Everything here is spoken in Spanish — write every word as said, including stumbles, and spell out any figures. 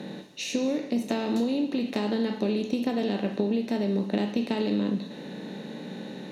Schur estaba muy implicado en la política de la República Democrática Alemana.